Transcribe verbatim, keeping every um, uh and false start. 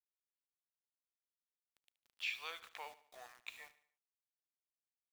Человек-паук гонки.